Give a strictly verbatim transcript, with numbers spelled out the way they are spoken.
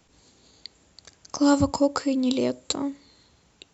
клава кока и нелетто